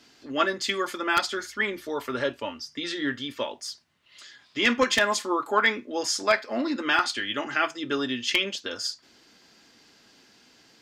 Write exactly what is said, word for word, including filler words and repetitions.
One and two are for the master, three and four for the headphones. These are your defaults. The input channels for recording will select only the master. You don't have the ability to change this.